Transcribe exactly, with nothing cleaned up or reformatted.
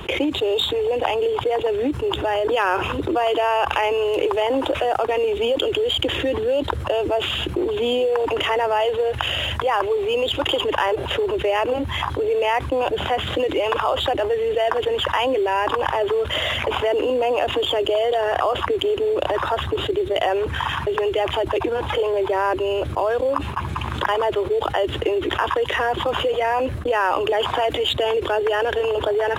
kritisch. Sie sind eigentlich sehr, sehr wütend, weil ja, weil da ein Event äh, organisiert und durchgeführt wird, äh, was sie in keiner Weise, ja, wo sie nicht wirklich mit einbezogen werden, wo sie merken, das Fest findet in ihrem Haus statt, aber sie selber sind nicht eingeladen. Also es werden Unmengen öffentlicher Gelder ausgegeben, äh, Kosten für die W M. Wir sind derzeit bei über zehn Milliarden Euro. Einmal so hoch als in Südafrika vor vier Jahren. Ja, und gleichzeitig stellen die Brasilianerinnen und Brasilianer